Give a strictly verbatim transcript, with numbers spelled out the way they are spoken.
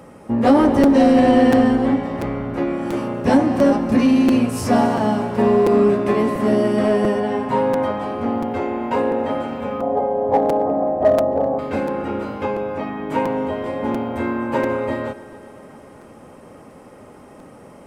No tener tanta prisa por crecer.